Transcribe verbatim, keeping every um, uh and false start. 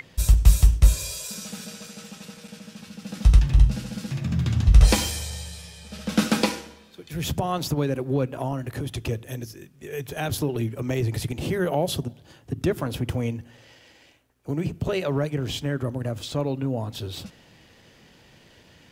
So it responds the way that it would on an acoustic kit, and it's, it's absolutely amazing because you can hear also the, the difference between when we play a regular snare drum, we're going to have subtle nuances.